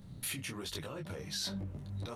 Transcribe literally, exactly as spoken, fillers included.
Futuristic eyepace.